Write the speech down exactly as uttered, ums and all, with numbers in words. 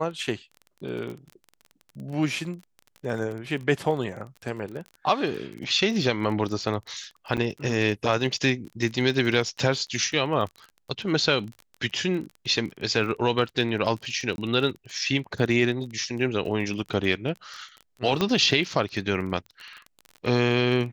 şey e, bu işin yani şey betonu ya temeli. Abi şey diyeceğim ben burada sana. Hani e, daha deminki de dediğime de biraz ters düşüyor ama atıyorum mesela bütün işte mesela Robert De Niro, Al Pacino bunların film kariyerini düşündüğüm zaman oyunculuk kariyerini orada da şey fark ediyorum ben. Ee,